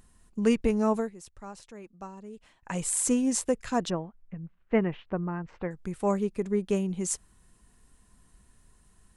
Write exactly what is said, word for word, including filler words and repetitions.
Leaping over his prostrate body, I seized the cudgel and finished the monster before he could regain his